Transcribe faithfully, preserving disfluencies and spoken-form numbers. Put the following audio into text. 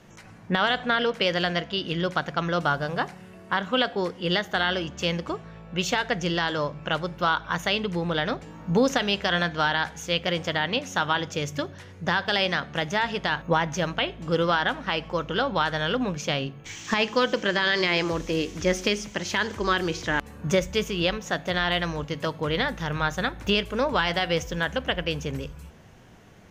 నవరత్నాలు పేదలందరికీ ఇల్లు పథకంలో భాగంగా అర్హులకు ఇళ్ల స్థలాలు ఇచ్చేందుకు విశాఖ జిల్లాలో ప్రభుత్వ అసైన్డ్ భూములను భూ సమీకరణ ద్వారా సేకరించడాన్ని సవాలు చేస్తూ దాఖలైన ప్రజాహిత వాద్యంపై గురువారం హైకోర్టులో వాదనలు ముగిశాయి. హైకోర్టు ప్రధాన న్యాయమూర్తి justice Prashanth Kumar Mishra, justice M Satyanarayana మూర్తితో కూడిన ధర్మాసనం తీర్పును వాయిదా వేస్తున్నట్లు ప్రకటించింది.